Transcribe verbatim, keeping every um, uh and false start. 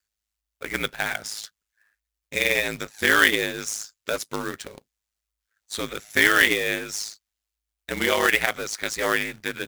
like in the past. And the theory is, that's Boruto. So the theory is, and we already have this because he already did the